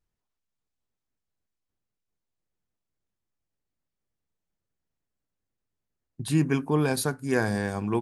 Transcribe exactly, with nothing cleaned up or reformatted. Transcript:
जी बिल्कुल ऐसा किया है हम लोग